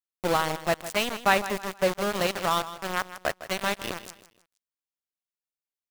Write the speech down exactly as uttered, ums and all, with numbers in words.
line, but same vices as they were later on, perhaps, but same ideas.